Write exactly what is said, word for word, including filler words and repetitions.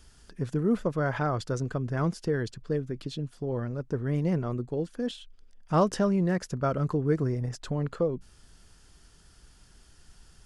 If the roof of our house doesn't come downstairs to play with the kitchen floor and let the rain in on the goldfish, I'll tell you next about Uncle Wiggily and his torn coat.